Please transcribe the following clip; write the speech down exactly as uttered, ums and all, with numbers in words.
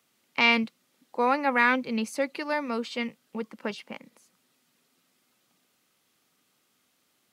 and going around in a circular motion with the push pins.